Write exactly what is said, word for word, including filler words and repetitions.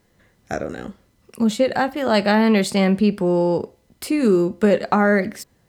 I don't know. Well, shit, I feel like I understand people too, but our